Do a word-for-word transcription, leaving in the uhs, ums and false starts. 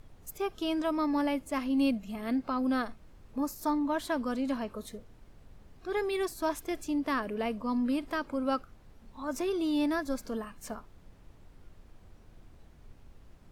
स्वास्थ्य केन्द्रमा मलाई चाहिने ध्यान पाउन म सङ्घर्ष गरिरहेको छु, तर मेरो स्वास्थ्य चिन्ताहरूलाई गम्भीरतापूर्वक अझै लिइएन जस्तो लाग्छ।